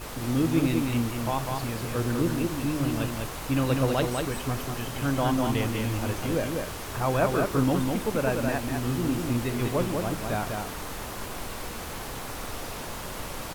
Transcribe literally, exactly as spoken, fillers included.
moving in, in prophecy, or they're moving in healing, like, you know, like a light switch must have just turned on one day and they knew how to do it. However, for most people that I've met moving these things, it wasn't like that.